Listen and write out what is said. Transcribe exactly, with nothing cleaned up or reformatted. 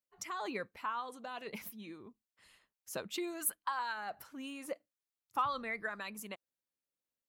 Tell your pals about it if you so choose. Uh, please follow Merry Go Round Magazine